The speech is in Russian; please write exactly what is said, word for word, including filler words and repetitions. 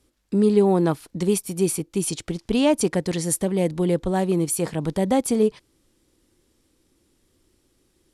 миллионов двести десять тысяч предприятий, которые составляют более половины всех работодателей,